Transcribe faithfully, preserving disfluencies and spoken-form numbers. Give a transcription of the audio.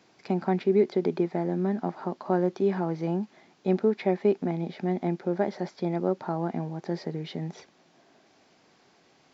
can contribute to the development of quality housing, improve traffic management and provide sustainable power and water solutions.